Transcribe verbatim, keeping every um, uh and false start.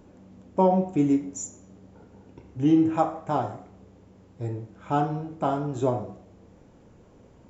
Tom Phillips Lim Hak Tai and Han Tan Juan